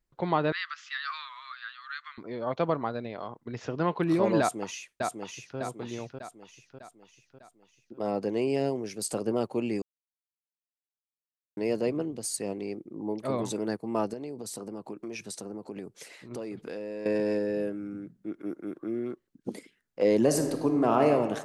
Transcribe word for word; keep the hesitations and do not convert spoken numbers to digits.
تكون معدنية بس يعني اه اه يعني قريبة م- يعتبر معدنية. اه بنستخدمها كل يوم؟ خلاص لا. ماشي لا مش ماشي بنستخدمها كل يوم. ماشي ماشي ماشي. معدنية ومش بستخدمها كل يوم، هي دايما بس يعني ممكن اه. جزء منها يكون معدني وبستخدمها كل مش بستخدمها كل يوم. م- طيب، أم... م- م- م- م. آه، لازم تكون معايا وانا